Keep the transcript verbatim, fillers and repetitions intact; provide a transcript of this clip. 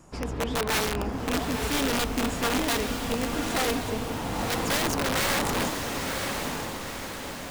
Чи споживаємо інфекційні пенсіонери і не кусаються.